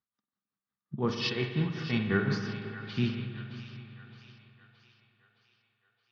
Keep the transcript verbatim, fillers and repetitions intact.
Was shaking fingers, he